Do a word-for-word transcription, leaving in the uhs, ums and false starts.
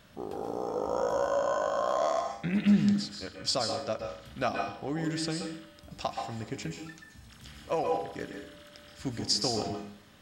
Sorry about that. Now, what were you just saying? Pop from the kitchen? Oh, I get it. Food gets stolen.